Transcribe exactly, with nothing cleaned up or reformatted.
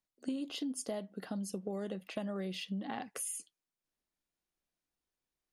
Leech instead becomes a ward of Generation X.